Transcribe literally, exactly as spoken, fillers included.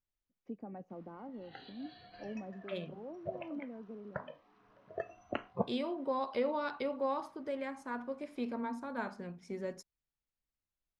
Fica mais saudável, assim? Ou mais É. gostoso, ou é melhor grelhado? Eu, go eu, a- eu gosto dele assado porque fica mais saudável. Você não precisa